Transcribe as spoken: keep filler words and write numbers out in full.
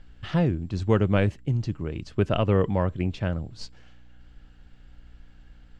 How does word of mouth integrate with other marketing channels?